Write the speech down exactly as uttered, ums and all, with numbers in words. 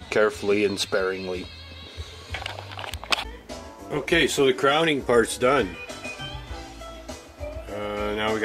carefully and sparingly. Okay, so the crowning part's done. Uh, now we